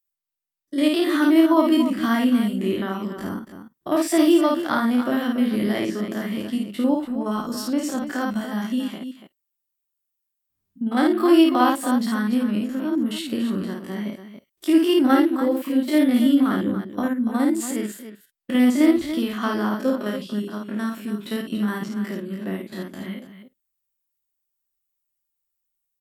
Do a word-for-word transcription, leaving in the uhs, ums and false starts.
لیکن ہمیں وہ ابھی دکھائی نہیں دے رہا ہوتا، اور صحیح وقت آنے پر ہمیں ریئلائز ہوتا ہے کہ جو ہوا اس میں سب کا بھلا ہی ہے۔ من کو یہ بات سمجھانے میں تھوڑا مشکل ہو جاتا ہے، کیونکہ من کو فیوچر نہیں معلوم، اور من صرف پریزنٹ کے حالاتوں پر ہی اپنا فیوچر امیجن کرنے بیٹھ جاتا ہے۔